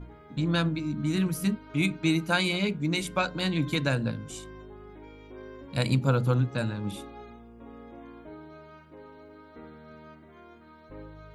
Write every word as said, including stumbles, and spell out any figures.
Bilmem bilir misin? Büyük Britanya'ya güneş batmayan ülke derlermiş. Yani imparatorluk derlermiş.